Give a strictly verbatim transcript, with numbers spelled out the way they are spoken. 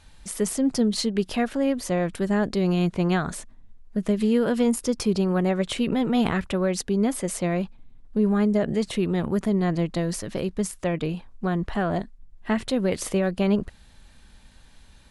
The symptoms should be carefully observed without doing anything else. With the view of instituting whatever treatment may afterwards be necessary, we wind up the treatment with another dose of Apis thirty, one pellet, after which the organic